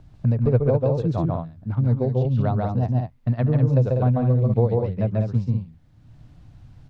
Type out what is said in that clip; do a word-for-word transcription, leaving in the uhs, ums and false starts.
And they put a velvet suit on him, and hung a gold chain around his neck, and everyone said the finer looking boy they'd never seen.